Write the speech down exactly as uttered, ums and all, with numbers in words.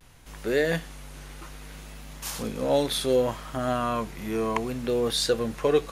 We also have your Windows seven protocol.